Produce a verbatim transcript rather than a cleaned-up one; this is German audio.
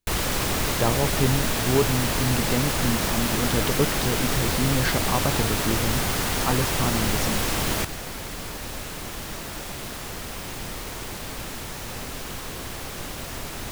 Daraufhin wurden im Gedenken an die unterdrückte italienische Arbeiterbewegung alle Fahnen gesenkt.